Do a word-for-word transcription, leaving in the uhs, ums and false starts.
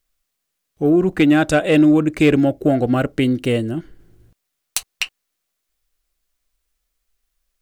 Uhuru Kenyatta en wuod ker mokwongo mar piny Kenya.